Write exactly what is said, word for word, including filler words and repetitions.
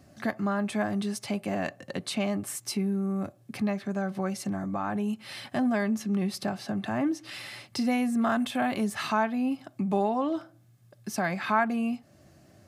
mantra and just take a, a chance to connect with our voice and our body and learn some new stuff sometimes. Today's mantra is Hari Bol. Sorry, Hari